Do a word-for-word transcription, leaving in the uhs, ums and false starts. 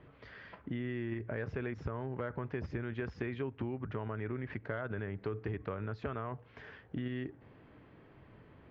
E aí essa eleição vai acontecer no dia seis de outubro, de uma maneira unificada, né, em todo o território nacional. E